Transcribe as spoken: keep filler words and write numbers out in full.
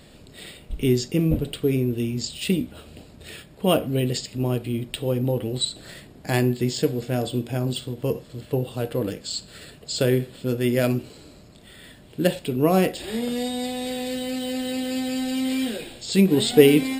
is in between these cheap, quite realistic in my view, toy models and the several thousand pounds for, for, for hydraulics. So for the um, left and right, single speed,